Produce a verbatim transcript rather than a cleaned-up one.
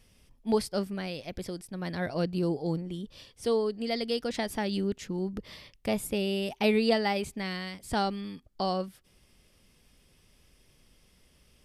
most of my episodes naman are audio only. So, nilalagay ko siya sa YouTube kasi I realized na some of